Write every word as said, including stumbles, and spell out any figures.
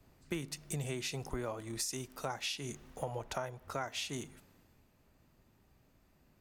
Beat in Haitian Creole, you say clasher. One more time, clasher.